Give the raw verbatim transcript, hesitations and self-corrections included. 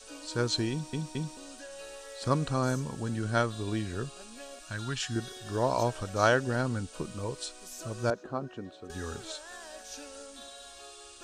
Says he, sometime when you have the leisure, I wish you'd draw off a diagram and footnotes of that conscience of yours.